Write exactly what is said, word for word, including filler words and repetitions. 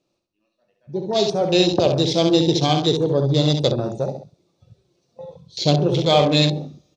देखो अज साडे घर के सामने किसान जथेबंदियां ने धरना दिता। सेंटर सरकार ने